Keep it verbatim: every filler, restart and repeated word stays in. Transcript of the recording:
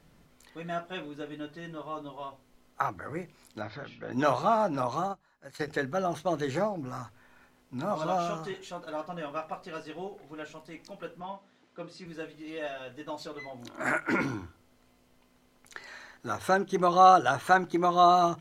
Oui, mais après, vous avez noté Nora, Nora. Ah, ben oui. La, ben, Nora, Nora, c'était le balancement des jambes, là. Nora. Alors, chantez, chantez, alors, attendez, on va repartir à zéro. Vous la chantez complètement, comme si vous aviez euh, des danseurs devant vous. La femme qui m'aura, la femme qui m'aura,